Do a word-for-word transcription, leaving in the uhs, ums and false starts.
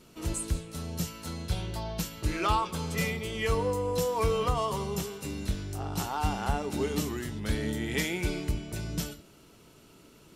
Locked in your love, I will remain.